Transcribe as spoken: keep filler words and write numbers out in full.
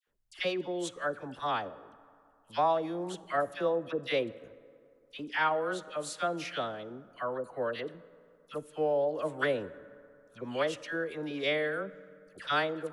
Tables are compiled. Volumes are filled with data. The hours of sunshine are recorded, the fall of rain, the moisture in the air, the kind of